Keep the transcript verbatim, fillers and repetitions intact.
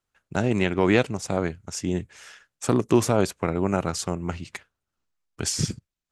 Nadie ni el gobierno sabe, así, solo tú sabes por alguna razón mágica. Pues